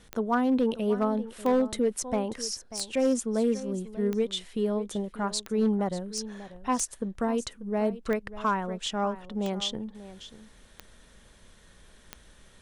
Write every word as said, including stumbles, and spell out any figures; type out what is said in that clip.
The winding Avon, full to its banks, strays lazily through rich fields and across green meadows, past the bright red brick pile of Charlotte Mansion.